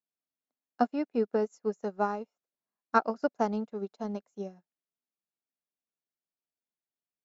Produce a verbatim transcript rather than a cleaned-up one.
A few pupils who survived are also planning to return next year.